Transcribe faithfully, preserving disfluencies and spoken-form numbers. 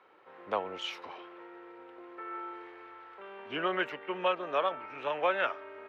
나 오늘 죽어. 네 놈이 죽든 말든 나랑 무슨 상관이야?